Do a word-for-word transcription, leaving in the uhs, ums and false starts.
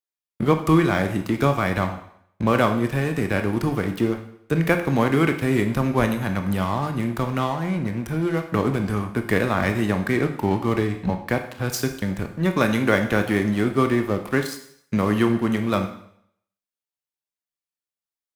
Góp túi lại thì chỉ có vài đồng. Mở đầu như thế thì đã đủ thú vị chưa? Tính cách của mỗi đứa được thể hiện thông qua những hành động nhỏ, những câu nói, những thứ rất đổi bình thường. Được kể lại thì dòng ký ức của Goldie một cách hết sức chân thực. Nhất là những đoạn trò chuyện giữa Goldie và Chris, nội dung của những lần